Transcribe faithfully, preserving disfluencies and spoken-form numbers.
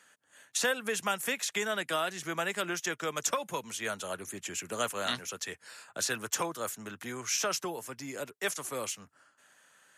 Selv hvis man fik skinnerne gratis, vil man ikke have lyst til at køre med tog på dem, siger han til Radio fireogtyve syv. Det refererer mm. han jo så til, at selve togdriften vil blive så stor, fordi at efterførselen